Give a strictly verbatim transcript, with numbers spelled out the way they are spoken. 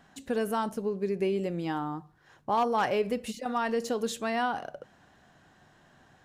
Hiç presentable biri değilim ya. Vallahi evde pijamayla çalışmaya